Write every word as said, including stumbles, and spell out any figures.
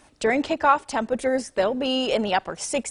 During kickoff, temperatures, they'll be in the upper sixties.